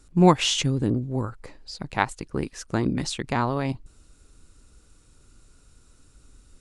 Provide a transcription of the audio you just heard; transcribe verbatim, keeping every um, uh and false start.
More show than work, sarcastically exclaimed Mister Galloway.